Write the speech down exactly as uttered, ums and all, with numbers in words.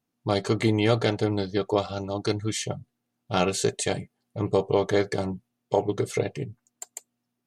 Mae coginio gan ddefnyddio gwahanol gynhwysion ar y setiau yn boblogaidd gan bobl gyffredin